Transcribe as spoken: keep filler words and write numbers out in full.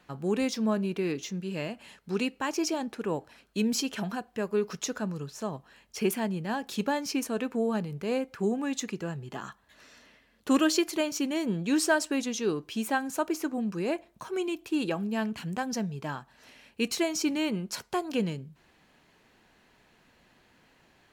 모래주머니를 준비해 물이 빠지지 않도록 임시 경합벽을 구축함으로써 재산이나 기반시설을 보호하는 데 도움을 주기도 합니다. 도로시 트렌시는 뉴사우스웨일즈주 비상서비스본부의 커뮤니티 역량 담당자입니다. 이 트렌시는 첫 단계는